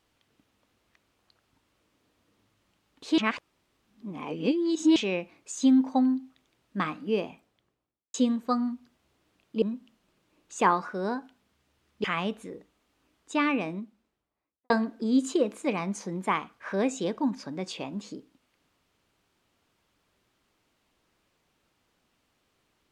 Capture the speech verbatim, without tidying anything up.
天乃于一些是星空、满月、清风、林、小河、孩子、家人等一切自然存在和谐共存的全体。